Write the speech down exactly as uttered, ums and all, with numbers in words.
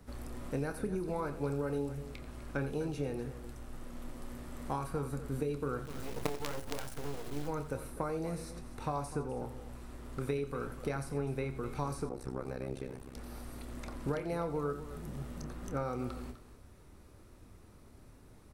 And that's what you want when running an engine off of vapor vaporized gasoline. You want the finest possible vapor, gasoline vapor possible to run that engine. Right now we're um,